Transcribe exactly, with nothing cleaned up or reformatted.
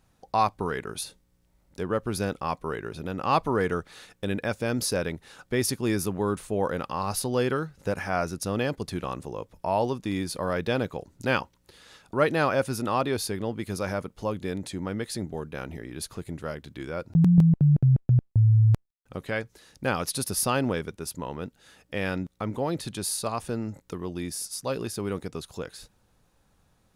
operators. They represent operators. And an operator in an F M setting basically is the word for an oscillator that has its own amplitude envelope. All of these are identical. Now, right now F is an audio signal because I have it plugged into my mixing board down here. You just click and drag to do that. Okay, now it's just a sine wave at this moment, and I'm going to just soften the release slightly so we don't get those clicks.